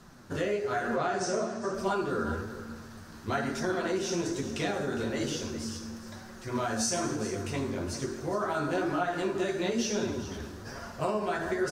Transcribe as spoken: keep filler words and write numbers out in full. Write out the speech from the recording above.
Today I rise up for plunder. My determination is to gather the nations to my assembly of kingdoms, to pour on them my indignation. Oh, my fierce